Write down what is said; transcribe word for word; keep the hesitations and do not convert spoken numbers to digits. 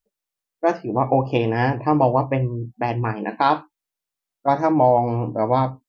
ก็ถือว่าโอเคนะถ้ามองว่าเป็นแบรนด์ใหม่นะครับก็ถ้ามองแบบว่า